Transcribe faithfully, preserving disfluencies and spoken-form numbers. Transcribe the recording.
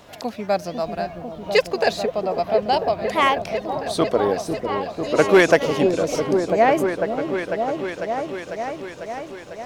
Kufi bardzo dobre. Dziecku też się podoba, prawda? Powiedz. Tak. Super jest. Super jest. Brakuje takich imprez.